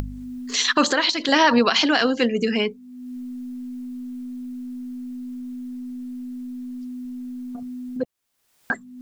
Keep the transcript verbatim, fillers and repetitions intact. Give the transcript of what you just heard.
هو بصراحة شكلها بيبقى حلو قوي في الفيديوهات.